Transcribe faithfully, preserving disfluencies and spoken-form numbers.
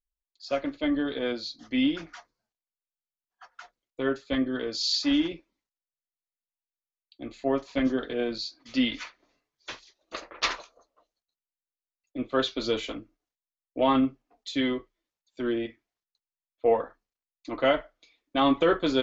Second finger is B. Third finger is C. And fourth finger is D. In first position. One, two, three, four. Okay? Now in third position,